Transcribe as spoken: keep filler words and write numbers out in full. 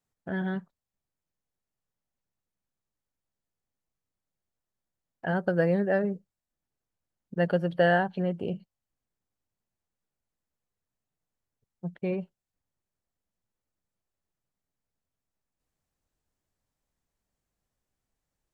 اه. اه، طب ده جامد قوي. ده كنت بتلعب في نادي ايه؟ اوكي.